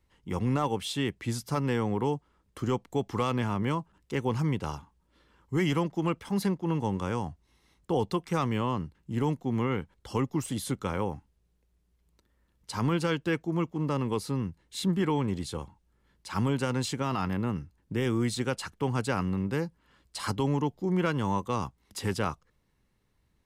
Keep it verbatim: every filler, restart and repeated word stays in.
영락없이 비슷한 내용으로 두렵고 불안해하며 깨곤 합니다. 왜 이런 꿈을 평생 꾸는 건가요? 또 어떻게 하면 이런 꿈을 덜 꿀 수 있을까요? 잠을 잘 때 꿈을 꾼다는 것은 신비로운 일이죠. 잠을 자는 시간 안에는 내 의지가 작동하지 않는데 자동으로 꿈이란 영화가 제작,